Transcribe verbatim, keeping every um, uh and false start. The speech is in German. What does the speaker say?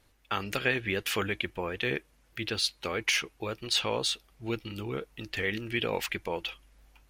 Andere wertvolle Gebäude wie das Deutsch-Ordenshaus wurden nur in Teilen wieder aufgebaut.